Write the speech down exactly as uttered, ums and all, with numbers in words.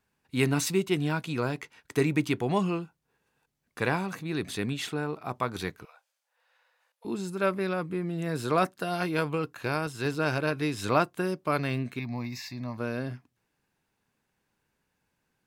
Je na světě nějaký lék, který by ti pomohl? Král chvíli přemýšlel a pak řekl. Uzdravila by mě zlatá jablka ze zahrady zlaté panenky, moji synové.